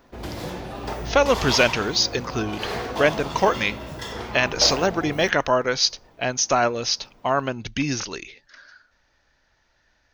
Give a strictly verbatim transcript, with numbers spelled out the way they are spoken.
Fellow presenters include Brendan Courtney and celebrity makeup artist and stylist Armand Beasley.